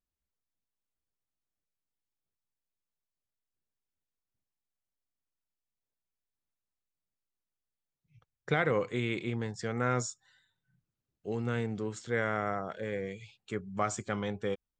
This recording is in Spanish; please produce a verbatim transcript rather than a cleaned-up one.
Claro, y, y mencionas una industria eh, que básicamente